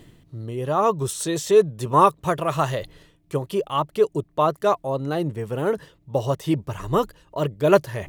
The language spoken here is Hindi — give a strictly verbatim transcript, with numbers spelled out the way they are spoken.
मेरा गुस्से से दिमाग फट रहा है क्योंकि आपके उत्पाद का ऑनलाइन विवरण बहुत ही भ्रामक और गलत है।